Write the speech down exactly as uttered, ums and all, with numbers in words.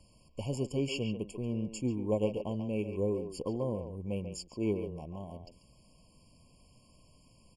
The hesitation between two rutted, unmade roads alone remains clear in my mind.